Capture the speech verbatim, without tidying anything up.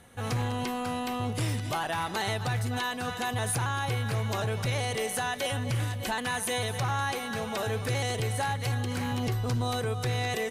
Baramai batnanu kana sai numur per zalim, kana se pai numur per zalim, numur per